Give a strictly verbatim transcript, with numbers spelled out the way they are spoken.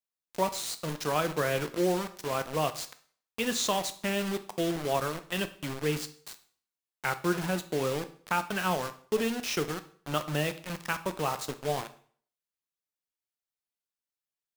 crusts of dry bread or dried rusk, in a saucepan with cold water and a few raisins. After it has boiled half an hour, put in sugar, nutmeg, and half a glass of wine.